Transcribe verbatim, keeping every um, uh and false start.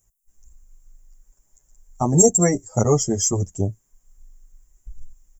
А мне твои хорошие шутки.